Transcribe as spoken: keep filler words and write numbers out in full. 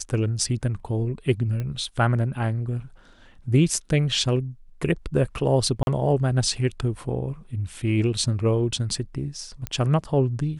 pestilence, heat and cold, ignorance, famine and anger. These things shall grip their claws upon all men as heretofore, in fields and roads and cities, but shall not hold thee.